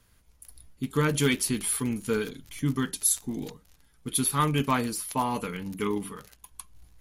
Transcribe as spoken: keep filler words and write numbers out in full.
He graduated from the Kubert School, which was founded by his father in Dover.